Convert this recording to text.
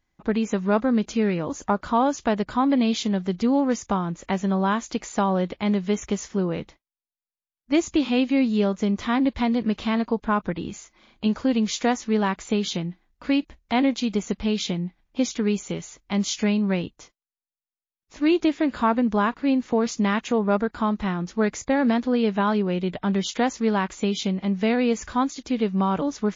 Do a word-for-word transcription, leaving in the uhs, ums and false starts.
Properties of rubber materials are caused by the combination of the dual response as an elastic solid and a viscous fluid. This behavior yields in time-dependent mechanical properties, including stress relaxation, creep, energy dissipation, hysteresis, and strain rate. Three different carbon black reinforced natural rubber compounds were experimentally evaluated under stress relaxation, and various constitutive models were